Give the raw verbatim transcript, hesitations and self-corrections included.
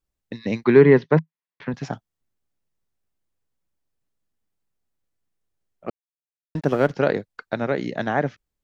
ان انجلوريوس بس ألفين وتسعة. انت اللي غيرت رايك، انا رايي انا عارف